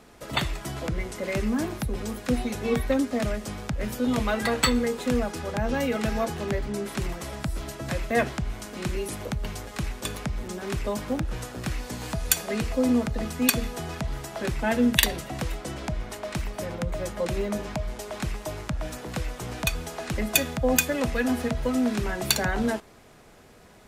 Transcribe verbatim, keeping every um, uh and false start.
Ponen crema, su gusto si gustan, pero esto nomás va con leche evaporada. Yo le voy a poner mis nueces al perro y listo. Un antojo rico y nutritivo. Prepárense, se los recomiendo. Este postre lo pueden hacer con manzana,